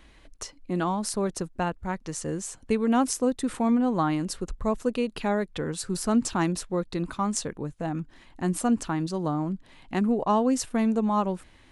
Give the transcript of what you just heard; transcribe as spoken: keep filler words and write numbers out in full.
in all sorts of bad practices, they were not slow to form an alliance with profligate characters who sometimes worked in concert with them, and sometimes alone, and who always framed the model